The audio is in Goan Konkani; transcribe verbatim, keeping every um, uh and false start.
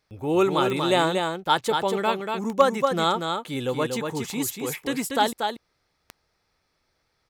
गोल मारिल्ल्यान ताच्या पंगडाक उर्बा दितना कॅलेबाची खोशी स्पश्ट दिसताली.